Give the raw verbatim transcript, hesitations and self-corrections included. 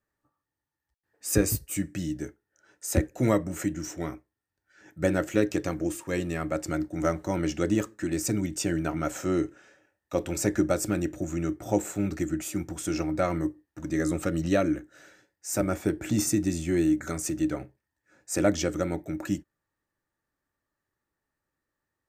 C'est stupide. C'est con à bouffer du foin. Ben Affleck est un Bruce Wayne et un Batman convaincant, mais je dois dire que les scènes où il tient une arme à feu, quand on sait que Batman éprouve une profonde révulsion pour ce genre d'arme pour des raisons familiales, ça m'a fait plisser des yeux et grincer des dents. C'est là que j'ai vraiment compris